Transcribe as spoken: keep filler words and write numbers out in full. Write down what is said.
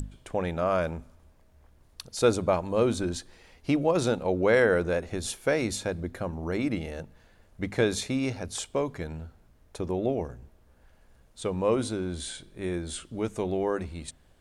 twenty-nine, it says about Moses, he wasn't aware that his face had become radiant because he had spoken to the Lord. So Moses is with the Lord. He's